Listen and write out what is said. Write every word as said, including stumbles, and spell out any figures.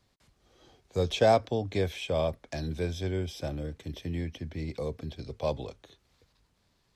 The chapel, gift shop, and visitor center continue to be open to the public.